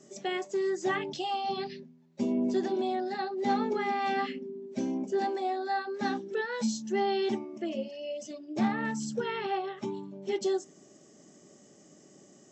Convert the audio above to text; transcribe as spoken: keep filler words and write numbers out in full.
as fast as I can, to the middle of nowhere, to the middle of my frustrated fears, and I swear you're just